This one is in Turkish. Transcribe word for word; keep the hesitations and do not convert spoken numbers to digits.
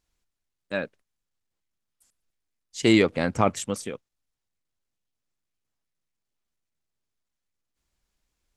Evet. Şey yok yani, tartışması yok.